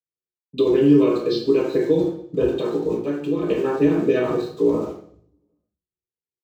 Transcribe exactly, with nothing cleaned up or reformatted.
Domeinu bat eskuratzeko bertako kontaktua ematea beharrezkoa da.